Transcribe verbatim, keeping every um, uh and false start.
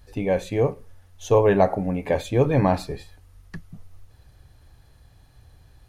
Investigació sobre la comunicació de masses.